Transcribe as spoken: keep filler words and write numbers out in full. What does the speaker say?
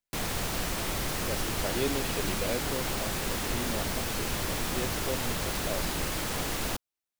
Das italienische Libretto von Peppino Accompagna Pietro mit das Lasso.